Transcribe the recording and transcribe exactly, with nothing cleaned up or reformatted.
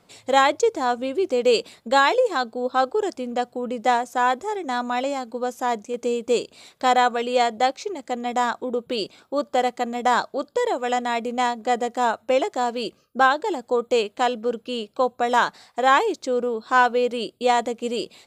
ರಾಜ್ಯದ ವಿವಿಧೆಡೆ ಗಾಳಿ ಹಾಗೂ ಹಗುರದಿಂದ ಕೂಡಿದ ಸಾಧಾರಣ ಮಳೆಯಾಗುವ ಸಾಧ್ಯತೆ ಇದೆ. ಕರಾವಳಿಯ ದಕ್ಷಿಣ ಕನ್ನಡ, ಉಡುಪಿ, ಉತ್ತರ ಕನ್ನಡ, ಉತ್ತರ ಒಳನಾಡಿನ ಗದಗ, ಬೆಳಗಾವಿ, ಬಾಗಲಕೋಟೆ, ಕಲಬುರಗಿ, ಕೊಪ್ಪಳ, ರಾಯಚೂರು, ಹಾವೇರಿ, ಯಾದಗಿರಿ,